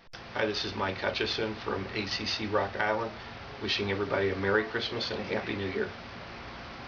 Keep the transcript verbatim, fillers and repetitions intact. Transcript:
Hi, this is Mike Hutchison from A C C Rock Island, wishing everybody a Merry Christmas and a Happy New Year.